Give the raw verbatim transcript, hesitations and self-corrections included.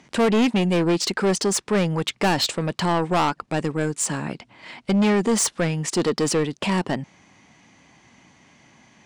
Toward evening they reached a crystal spring which gushed from a tall rock by the roadside, and near this spring stood a deserted cabin.